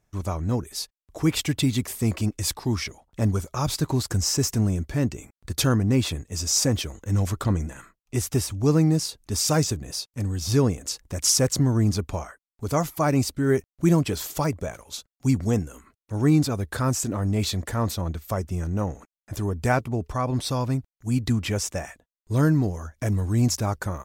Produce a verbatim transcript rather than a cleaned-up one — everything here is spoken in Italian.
without notice. Quick strategic thinking is crucial, and with obstacles consistently impending, determination is essential in overcoming them. It's this willingness, decisiveness, and resilience that sets Marines apart. With our fighting spirit, we don't just fight battles, we win them. Marines are the constant our nation counts on to fight the unknown, and through adaptable problem solving, we do just that. Learn more at marines dot com.